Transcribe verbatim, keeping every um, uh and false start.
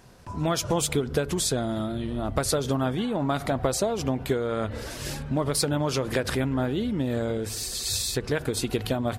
Moi, je pense que le tatou, c'est un, un passage dans la vie. On marque un passage. Donc, euh, moi, personnellement, je regrette rien de ma vie. Mais euh, c'est clair que si quelqu'un marque